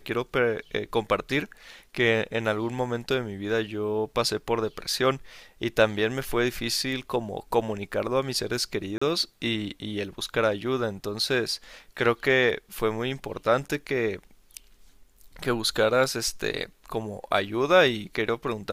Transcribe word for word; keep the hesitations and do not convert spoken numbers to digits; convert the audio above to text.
quiero eh, compartir que en algún momento de mi vida yo pasé por depresión y también me fue difícil como comunicarlo a mis seres queridos y, y el buscar ayuda. Entonces creo que fue muy importante que, que buscaras este como ayuda y quiero preguntar